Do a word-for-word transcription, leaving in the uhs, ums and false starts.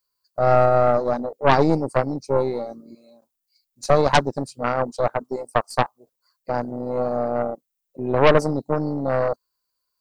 آه يعني واعيين وفاهمين شويه يعني، مش اي حد تمشي معاه ومش اي حد ينفع تصاحبه يعني. آه اللي هو لازم يكون